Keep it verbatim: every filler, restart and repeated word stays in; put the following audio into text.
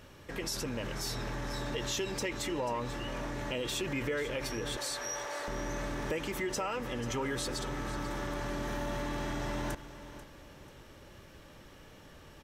seconds to minutes. It shouldn't take too long, and it should be very expeditious. Thank you for your time, and enjoy your system.